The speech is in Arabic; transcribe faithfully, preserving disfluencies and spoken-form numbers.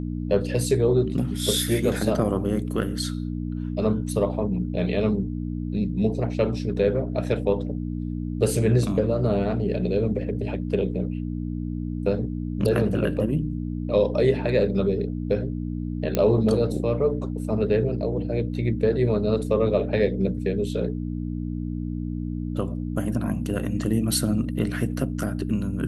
يعني بتحس جودة بص، التصوير في حاجات نفسها. عربية كويسة. أنا بصراحة يعني أنا م- ممكن عشان مش متابع آخر فترة، بس بالنسبة اه، لي أنا يعني أنا دايما بحب الحاجات الأجنبي، فاهم؟ دايما الحاجات بحبها، الأجنبي. أو أي حاجة أجنبية، فاهم؟ يعني أول ما أجي طب أتفرج فأنا دايما أول حاجة بتيجي في بالي هو إن أنا أتفرج على حاجة أجنبي، فاهم إزاي؟ طب بعيدا عن كده، انت ليه مثلا الحتة بتاعت ان